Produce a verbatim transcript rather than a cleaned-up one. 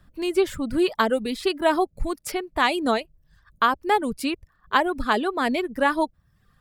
আপনি যে শুধুই আরও বেশি গ্রাহক খুঁজছেন তাই নয়, আপনার উচিত আরও ভালো মানের গ্রাহক